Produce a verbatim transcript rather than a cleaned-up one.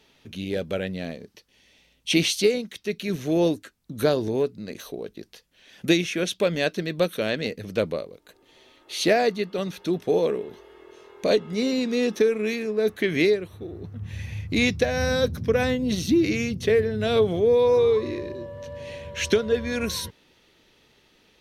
Многие обороняют. Частенько-таки волк голодный ходит, да еще с помятыми боками вдобавок. Сядет он в ту пору, поднимет рыло кверху и так пронзительно воет, что на версту